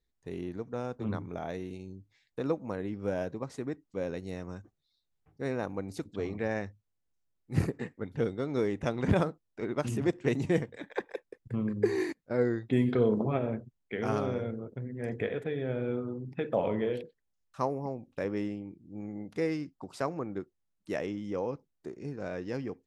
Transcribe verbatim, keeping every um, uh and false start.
Thì lúc đó tôi nằm Ừ. lại tới lúc mà đi về, tôi bắt xe buýt về lại nhà mà. Có nghĩa là mình xuất Trời. viện ra, bình thường có người thân tới đó, tôi bắt xe Ừ. buýt về nhà. Ừ. Ừ. Kiên cường quá ha. Kiểu Ờ, ờ, nghe kể thấy ờ, thấy tội ghê. không không, tại vì ừm, cái cuộc sống mình được dạy dỗ, ý là giáo dục